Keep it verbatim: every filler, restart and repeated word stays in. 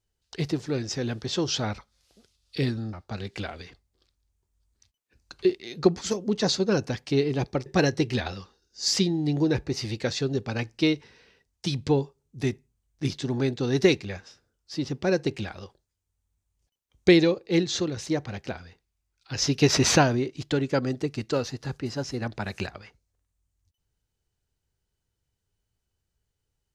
esta influencia la empezó a usar en, para el clave. Eh, compuso muchas sonatas que en las partes para teclado, sin ninguna especificación de para qué tipo de, de instrumento de teclas. Se dice para teclado. Pero él solo hacía para clave. Así que se sabe históricamente que todas estas piezas eran para clave.